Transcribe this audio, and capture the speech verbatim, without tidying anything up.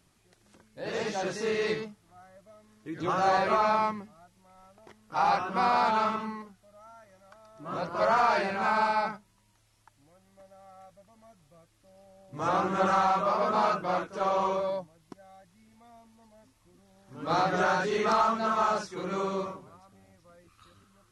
Eshasi Yudhaivam Atmanam Matparayana Manmana Bhavamat Bhakto Madhyaji Mam Namaskuru